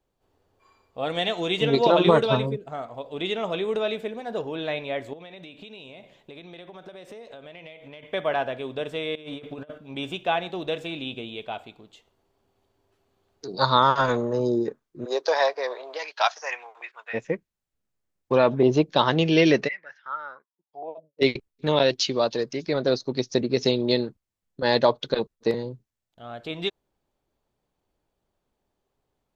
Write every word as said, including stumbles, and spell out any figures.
और मैंने ओरिजिनल वो विक्रम हॉलीवुड वाली पठान। फिल्म, हाँ ओरिजिनल हॉलीवुड वाली फिल्म है ना, द होल नाइन यार्ड्स, वो मैंने देखी नहीं है, लेकिन मेरे को मतलब ऐसे अ, मैंने नेट नेट पे पढ़ा था कि उधर से ये पूरा बेसिक कहानी तो उधर से ही ली गई है काफ़ी कुछ। हाँ नहीं, ये तो है कि इंडिया की काफी सारी मूवीज में तो ऐसे पूरा बेसिक कहानी ले लेते हैं बस। हाँ, वो देखने वाली अच्छी बात रहती है कि मतलब उसको किस तरीके से इंडियन में अडॉप्ट करते हैं। हाँ चेंजेस